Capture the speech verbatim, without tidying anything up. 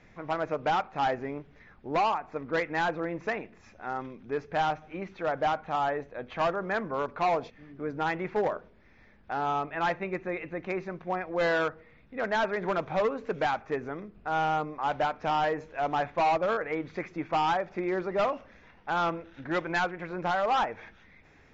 I find myself baptizing lots of great Nazarene saints. Um, this past Easter, I baptized a charter member of college who was ninety-four. Um, and I think it's a it's a case in point where, you know, Nazarenes weren't opposed to baptism. Um, I baptized uh, my father at age sixty-five two years ago. Um, grew up in Nazarene church his entire life.